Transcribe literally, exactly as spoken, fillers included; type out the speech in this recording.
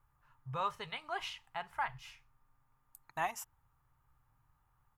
both in English and French. Nice.